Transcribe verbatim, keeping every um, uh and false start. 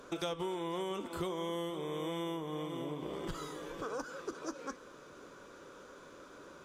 قبول کن